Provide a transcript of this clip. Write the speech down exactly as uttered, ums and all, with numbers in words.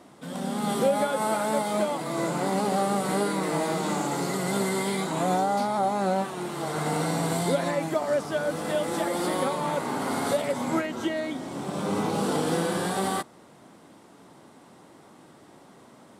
There goes backup stop. Rene Gorison still chasing hard. There's Bridgie.